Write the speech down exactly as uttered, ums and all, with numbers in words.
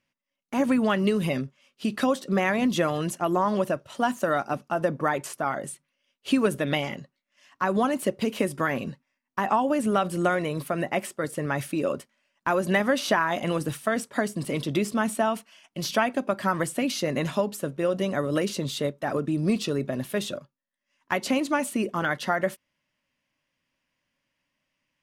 Everyone knew him. He coached Marion Jones along with a plethora of other bright stars. He was the man. I wanted to pick his brain. I always loved learning from the experts in my field. I was never shy and was the first person to introduce myself and strike up a conversation in hopes of building a relationship that would be mutually beneficial. I changed my seat on our charter